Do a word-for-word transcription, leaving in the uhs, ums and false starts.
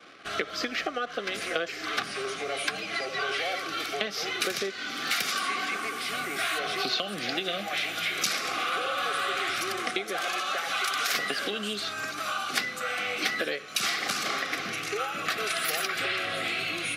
Eu consigo chamar também, eu acho. É, sim, perfeito. Você só não desliga, né? Liga. Explode isso. Pera aí.